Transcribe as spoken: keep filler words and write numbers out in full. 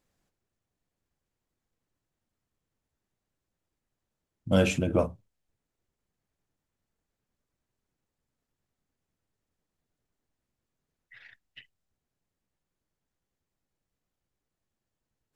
Ouais, je suis d'accord.